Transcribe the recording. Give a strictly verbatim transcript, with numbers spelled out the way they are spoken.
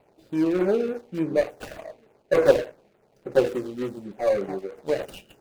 Here, you left out. Okay. Because you're using the power of your wrist. Yes.